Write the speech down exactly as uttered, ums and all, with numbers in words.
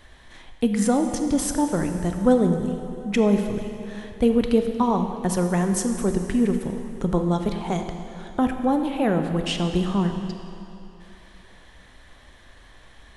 Exult in discovering that willingly, joyfully, they would give all as a ransom for the beautiful, the beloved head, not one hair of which shall be harmed.